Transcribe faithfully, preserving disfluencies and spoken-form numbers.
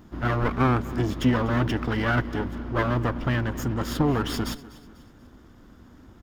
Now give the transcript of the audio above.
Our Earth is geologically active, while other planets in the solar system